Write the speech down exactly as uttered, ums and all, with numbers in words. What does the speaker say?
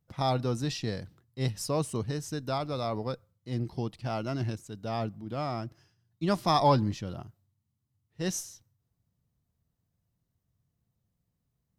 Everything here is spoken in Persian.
پردازش احساس و حس درد و در واقع انکود کردن حس درد بودن، اینا فعال می شدن. حس